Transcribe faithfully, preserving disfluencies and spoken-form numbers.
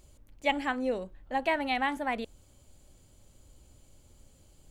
ยังทำอยู่แล้วแกเป็นไงบ้างสบายดี